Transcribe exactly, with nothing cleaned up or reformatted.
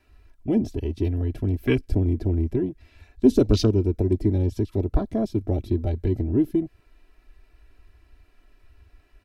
Wednesday, January twenty-fifth, twenty twenty-three. This episode of the thirty-two ninety-six Weather Podcast is brought to you by Bacon Roofing.